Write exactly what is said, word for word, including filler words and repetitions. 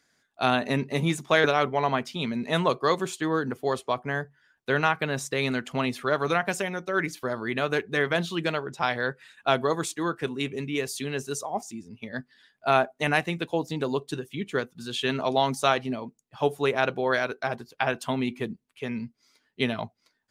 Uh, and, and he's a player that I would want on my team. And, and look, Grover Stewart and DeForest Buckner, they're not going to stay in their twenties forever. They're not going to stay in their thirties forever. You know, they're, they're eventually going to retire. Uh, Grover Stewart could leave Indy as soon as this offseason here. Uh, and I think the Colts need to look to the future at the position alongside, you know, hopefully Adebawore, Ad- Ad- Adetomiwa could, can, you know,